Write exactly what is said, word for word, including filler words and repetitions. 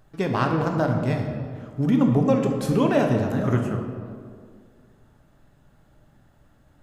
게 말을 한다는 게 우리는 뭔가를 좀 드러내야 되잖아요. 그렇죠.